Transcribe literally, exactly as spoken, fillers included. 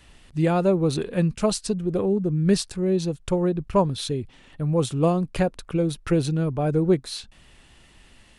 The other was entrusted with all the mysteries of Tory diplomacy, and was long kept close prisoner by the Whigs.